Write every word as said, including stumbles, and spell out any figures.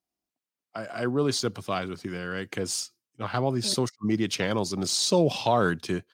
I, I really sympathize with you there, right? Because you know, have all these social media channels, and it's so hard to